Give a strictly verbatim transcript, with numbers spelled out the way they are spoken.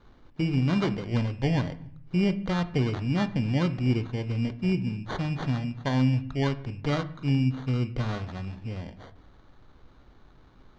He remembered that when a boy, he had thought there was nothing more beautiful than the evening sunshine falling athwart the dark green shade towers on the hills.